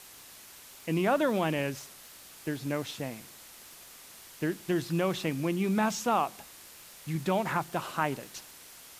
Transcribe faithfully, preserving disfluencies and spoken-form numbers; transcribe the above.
And the other one is, there's no shame. There, there's no shame. When you mess up, you don't have to hide it.